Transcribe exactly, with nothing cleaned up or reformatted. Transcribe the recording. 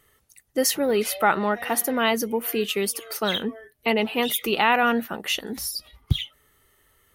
This release brought more customizable features to Plone, and enhanced the add-on functions.